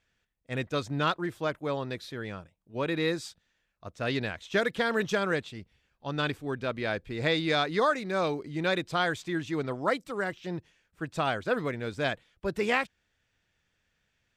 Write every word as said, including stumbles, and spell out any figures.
and it does not reflect well on Nick Sirianni. What it is, I'll tell you next. Joe DeCamera, John Ritchie on ninety-four W I P. Hey, uh, you already know United Tire steers you in the right direction for tires. Everybody knows that. But they act.